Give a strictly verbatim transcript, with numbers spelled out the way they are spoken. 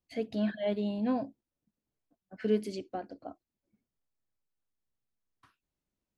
最近流行りのフルーツジッパーとか。